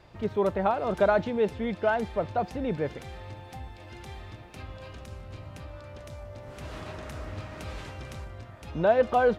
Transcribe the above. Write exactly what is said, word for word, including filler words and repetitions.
की सूरत हाल और कराची में स्ट्रीट क्राइम्स पर तफसीली ब्रीफिंग। नए कर्ज